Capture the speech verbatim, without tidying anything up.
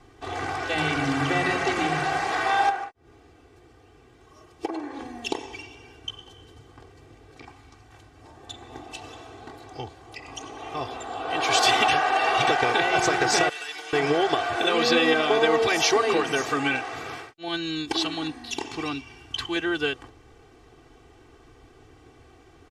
Oh, oh, interesting. Like a, that's like a Saturday morning warm-up. That was a. Uh, they were playing short court there for a minute. Someone, someone put on Twitter that